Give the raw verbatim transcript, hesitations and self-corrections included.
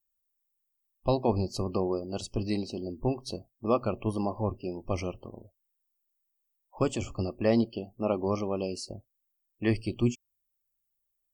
Полковница вдовая на распределительном пункте два картуза махорки ему пожертвовала. Хочешь в коноплянике, на рогоже валяйся. Легкие тучи